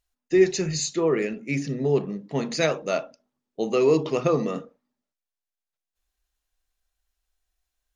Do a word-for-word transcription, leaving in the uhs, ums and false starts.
Theatre historian Ethan Mordden points out that, although Oklahoma!